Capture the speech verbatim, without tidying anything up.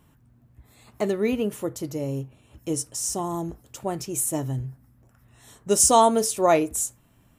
And the reading for today is Psalm twenty-seven. The psalmist writes,